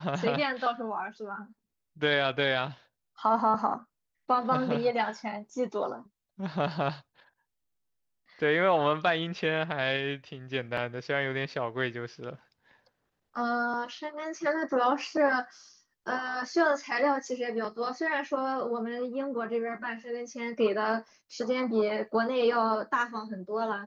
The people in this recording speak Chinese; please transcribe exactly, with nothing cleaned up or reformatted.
随便到处玩是吧？对呀、啊、对呀、啊。好好好，帮帮你一两拳，记住了。对，因为我们办英签还挺简单的，虽然有点小贵就是了。呃，申根签的主要是，呃，需要的材料其实也比较多。虽然说我们英国这边办申根签给的时间比国内要大方很多了，